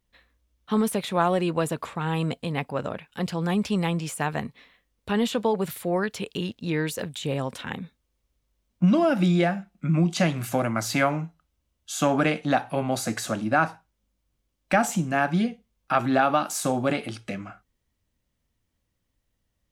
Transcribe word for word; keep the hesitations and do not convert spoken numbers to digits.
Homosexuality was a crime in Ecuador until nineteen ninety-seven, punishable with four to eight years of jail time. No había mucha información sobre la homosexualidad. Casi nadie hablaba sobre el tema.